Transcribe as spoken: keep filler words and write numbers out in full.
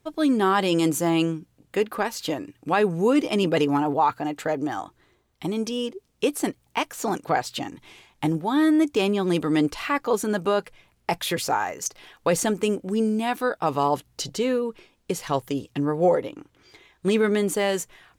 probably nodding and saying, good question. Why would anybody want to walk on a treadmill? And indeed, it's an excellent question, and one that Daniel Lieberman tackles in the book, Exercised, Why Something We Never Evolved to Do is Healthy and Rewarding. Lieberman says,